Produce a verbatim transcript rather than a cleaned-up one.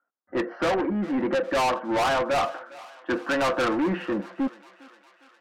It's so easy to get dogs riled up. Just bring out their leash and see.